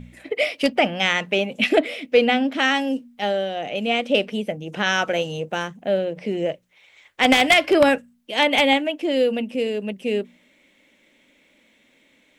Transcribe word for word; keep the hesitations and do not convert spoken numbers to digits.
ชุดแต่งงานไปไปนั่งข้างเอ่อไอเนี้ยเทพีสันติภาพอะไรอย่างงี้ปะเออคืออันนั้นน่ะคือมันอันอันนั้นมันคือมันคือมันคือ